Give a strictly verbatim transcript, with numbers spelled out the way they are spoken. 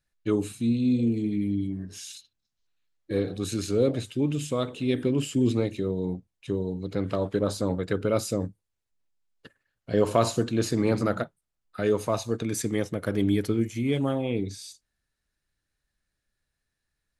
Eu fiz é, dos exames, tudo, só que é pelo SUS, né? Que eu, que eu vou tentar a operação, vai ter operação. Aí eu faço fortalecimento na, ca- aí eu faço fortalecimento na academia todo dia, mas